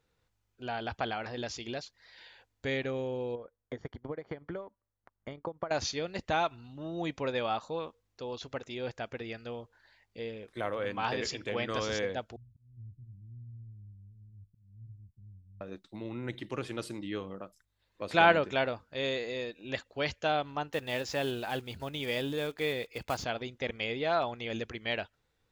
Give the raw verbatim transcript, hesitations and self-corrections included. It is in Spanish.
la- las palabras de las siglas, pero ese equipo, por ejemplo, en comparación está muy por debajo. Todo su partido está perdiendo eh, Claro, en, más de ter- en cincuenta, términos sesenta de... puntos. Es como un equipo recién ascendido, ¿verdad? Claro, Básicamente. claro. Eh, eh, les cuesta mantenerse al, al mismo nivel de lo que es pasar de intermedia a un nivel de primera.